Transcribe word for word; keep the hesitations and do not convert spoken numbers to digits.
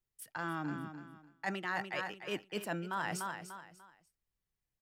Um, I mean, I, I, it, it's a must.